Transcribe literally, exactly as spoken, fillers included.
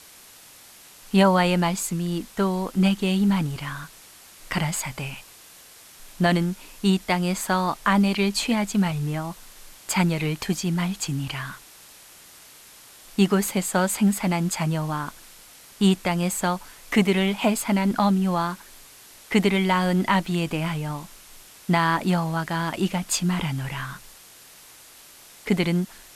여호와의 말씀이 또 내게 임하니라. 가라사대 너는 이 땅에서 아내를 취하지 말며 자녀를 두지 말지니라. 이곳에서 생산한 자녀와 이 땅에서 그들을 해산한 어미와 그들을 낳은 아비에 대하여 나 여호와가 이같이 말하노라. 그들은